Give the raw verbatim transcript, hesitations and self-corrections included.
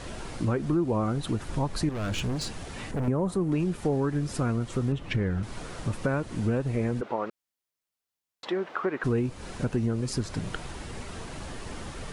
light blue eyes with foxy lashes, and he also leaned forward in silence from his chair, a fat red hand upon him, stared critically at the young assistant.